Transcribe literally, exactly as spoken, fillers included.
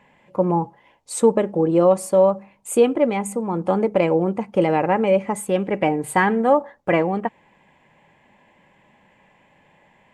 como súper curioso, siempre me hace un montón de preguntas que la verdad me deja siempre pensando, preguntas